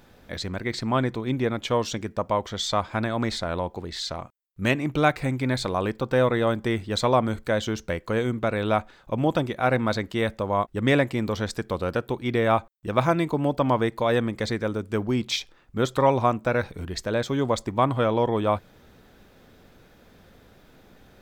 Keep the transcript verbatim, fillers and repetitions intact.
Esimerkiksi mainitun Indiana Jonesinkin tapauksessa hänen omissa elokuvissaan. Men in Black-henkinen salaliittoteoriointi ja salamyhkäisyys peikkojen ympärillä on muutenkin äärimmäisen kiehtovaa ja mielenkiintoisesti toteutettu idea, ja vähän niin kuin muutama viikko aiemmin käsitelty The Witch, myös Trollhunter yhdistelee sujuvasti vanhoja loruja